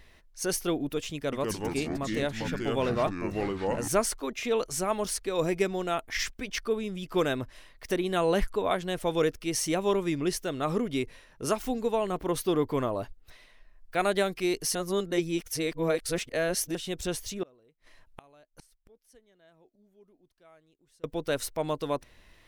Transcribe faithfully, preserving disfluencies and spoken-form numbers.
Sestrou útočníka dvacítky Matyáše Šapovaliva zaskočil zámořského hegemona špičkovým výkonem, který na lehkovážné favoritky s javorovým listem na hrudi zafungoval naprosto dokonale. Kanaďanky se přestřílely, ale z podceněného úvodu utkání už se poté vzpamatovat